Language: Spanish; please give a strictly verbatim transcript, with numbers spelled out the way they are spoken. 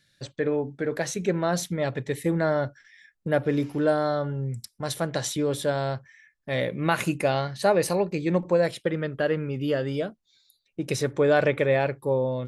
pero, pero casi que más me apetece una, una película mm, más fantasiosa, eh, mágica, ¿sabes? Algo que yo no pueda experimentar en mi día a día y que se pueda recrear con,